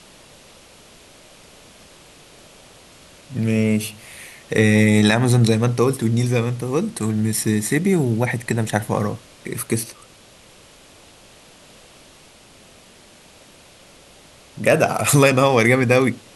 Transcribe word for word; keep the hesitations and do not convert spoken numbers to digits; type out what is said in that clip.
ماشي. آه الامازون زي ما انت قلت، والنيل زي ما انت قلت، والميسيسيبي، وواحد كده مش عارف اقراه، في كسله. جدع. الله ينور، جامد اوي.